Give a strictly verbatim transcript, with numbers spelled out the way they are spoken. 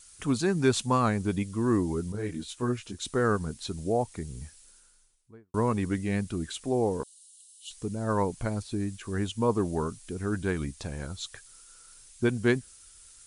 It was in this mind that he grew and made his first experiments in walking. Later on he began to explore the narrow passage where his mother worked at her daily task, then ventured